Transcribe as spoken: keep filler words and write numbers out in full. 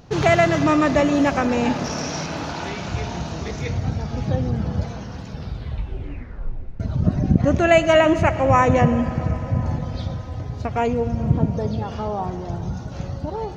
Kailan nagmamadali na kami. Tutulay ka lang sa kawayan. Saka yung hagdan niya kawayan. Tara.